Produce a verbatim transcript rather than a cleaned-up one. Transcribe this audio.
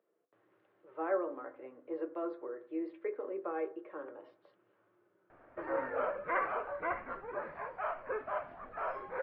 Viral marketing is a buzzword used frequently by economists.